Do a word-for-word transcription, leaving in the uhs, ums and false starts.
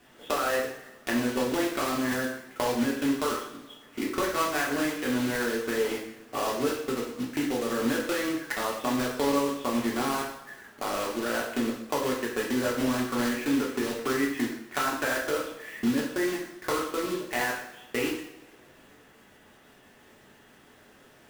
side, and there's a link on there called Missing Persons. You click on that link, and then there is a uh, list of the people that are missing. Uh, some have photos, some do not. Uh, we're asking the public, if they do have more information, to feel free to contact us. Missing Persons at state